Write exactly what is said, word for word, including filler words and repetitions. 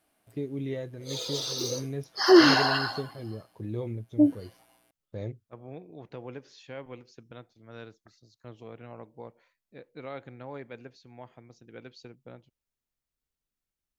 يقول لي ده الناس قدام الناس هم كلهم لبسهم حلو، لا كلهم لبسهم كويس، فاهم؟ طب و- طب ولبس الشباب ولبس البنات في المدارس مثلا إذا كانوا صغيرين ولا كبار، ايه رأيك ان هو يبقى اللبس موحد مثلا، يبقى لبس البنات